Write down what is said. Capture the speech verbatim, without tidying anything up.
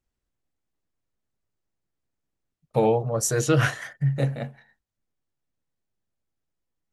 ¿Cómo es eso?